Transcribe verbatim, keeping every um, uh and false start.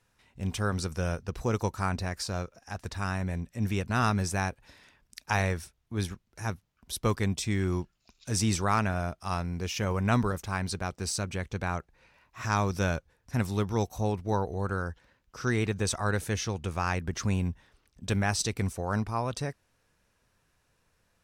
in terms of the, the political context of, at the time in, in Vietnam is that I've was have spoken to Aziz Rana on the show a number of times about this subject, about how the kind of liberal Cold War order created this artificial divide between domestic and foreign politics.